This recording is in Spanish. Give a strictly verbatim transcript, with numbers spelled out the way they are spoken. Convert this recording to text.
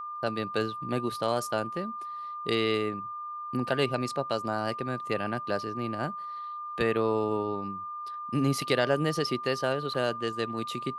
También pues me gusta bastante. Eh, Nunca le dije a mis papás nada de que me metieran a clases ni nada, pero ni siquiera las necesité, ¿sabes? O sea, desde muy chiquito